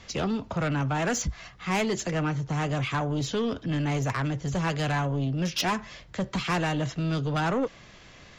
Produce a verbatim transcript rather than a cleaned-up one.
እትዮም ኮሮና ቫይረስ ኃይል ጸገማት ተሃገር ሓዊሱ ንናይ ዝዓመት ዝሃገራዊ ምርጫ ከተሓላለፍ ምግባሩ